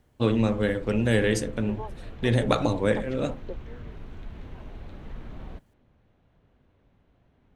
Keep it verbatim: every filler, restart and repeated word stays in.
Rồi nhưng mà về vấn đề đấy sẽ cần liên hệ bác bảo vệ nữa.